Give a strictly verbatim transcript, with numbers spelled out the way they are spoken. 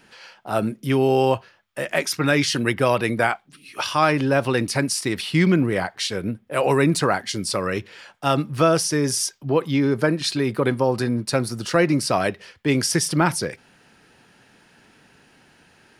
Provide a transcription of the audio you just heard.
Um, your explanation regarding that high level intensity of human reaction or interaction, sorry, um, versus what you eventually got involved in in terms of the trading side being systematic.